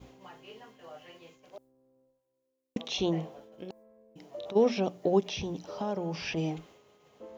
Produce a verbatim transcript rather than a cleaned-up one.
Очень, тоже очень хорошие.